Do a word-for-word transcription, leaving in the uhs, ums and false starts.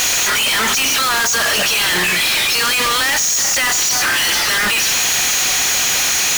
in the empty plaza again, feeling less desperate than before.